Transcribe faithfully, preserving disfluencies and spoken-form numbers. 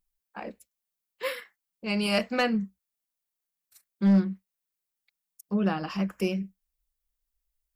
عادي يعني اتمنى. امم قول على حاجتين.